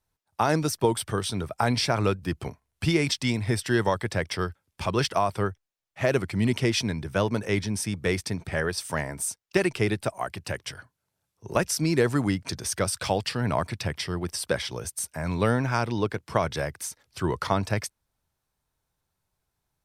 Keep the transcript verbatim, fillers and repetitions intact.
I'm the spokesperson of Anne-Charlotte Despont, P H D in History of Architecture, published author, head of a communication and development agency based in Paris, France, dedicated to architecture. Let's meet every week to discuss culture and architecture with specialists and learn how to look at projects through a context